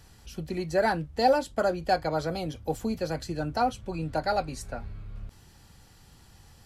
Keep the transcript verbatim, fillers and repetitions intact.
S'utilitzaran teles per evitar que vessaments o fuites accidentals puguin tacar la pista.